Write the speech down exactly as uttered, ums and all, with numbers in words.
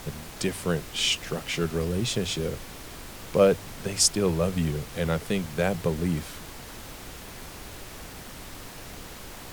a different structured relationship, but they still love you. And I think that belief